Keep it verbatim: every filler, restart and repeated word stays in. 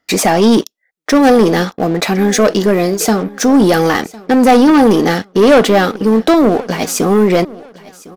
知晓意。中文里呢，我们常常说一个人像猪一样懒，那么在英文里呢，也有这样用动物来形容人。